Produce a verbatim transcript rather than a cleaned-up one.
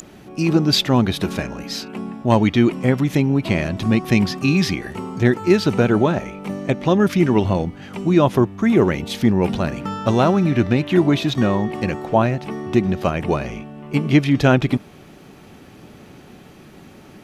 even the strongest of families. While we do everything we can to make things easier, there is a better way. At Plummer Funeral Home, we offer pre-arranged funeral planning, allowing you to make your wishes known in a quiet, dignified way. It gives you time to